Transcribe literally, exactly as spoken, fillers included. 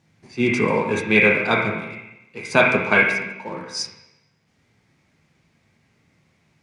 The cathedral is made of ebony, except the pipes, of course.